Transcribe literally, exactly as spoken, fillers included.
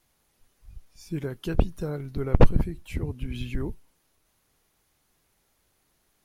C'est la capitale de la préfecture du Ziu.